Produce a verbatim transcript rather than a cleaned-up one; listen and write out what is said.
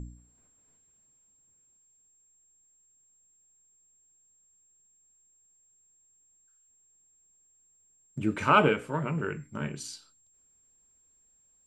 You got it, four hundred. Nice.